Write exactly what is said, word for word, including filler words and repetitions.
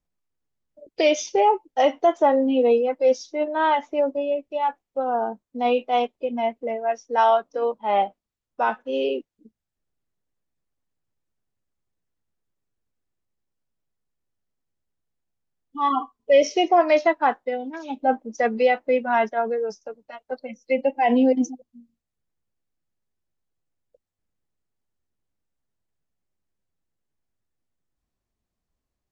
Pastry अब इतना चल नहीं रही है। पेस्ट्री ना ऐसी हो गई है कि आप अ, नई टाइप के नए फ्लेवर्स लाओ तो है। बाकी हाँ, पेस्ट्री तो हमेशा खाते हो ना, मतलब जब भी आप कहीं बाहर जाओगे दोस्तों के साथ तो पेस्ट्री तो खानी हो ही जाती है।